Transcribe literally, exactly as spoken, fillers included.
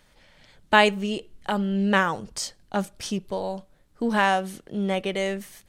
by the amount of people who have negative